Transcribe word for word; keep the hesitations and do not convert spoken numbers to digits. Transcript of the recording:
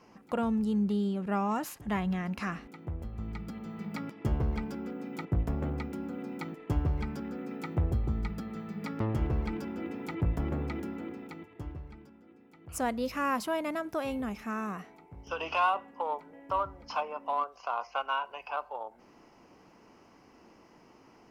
กรมยินดีรอสรายงานค่ะสวัสดีค่ะช่วยแนะนำตัวเองหน่อยค่ะสวัสดีครับผมต้นชัยพรศาสนะนะครับผม